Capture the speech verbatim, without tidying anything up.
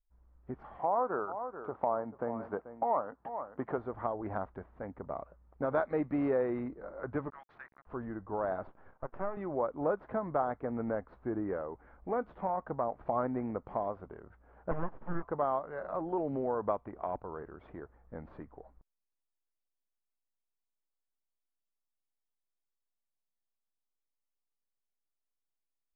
It's harder to find things that aren't because of how we have to think about it. Now, that may be a, a difficult statement for you to grasp. I'll tell you what, let's come back in the next video. Let's talk about finding the positive. And let's talk about a little more about the operators here in S Q L.